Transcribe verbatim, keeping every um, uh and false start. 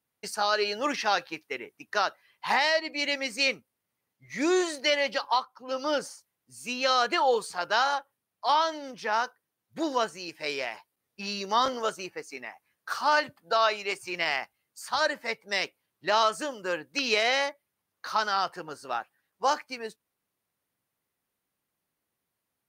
Risale-i Nur şakirtleri, dikkat, her birimizin yüz derece aklımız ziyade olsa da ancak bu vazifeye, iman vazifesine, kalp dairesine sarf etmek lazımdır diye kanaatimiz var. Vaktimiz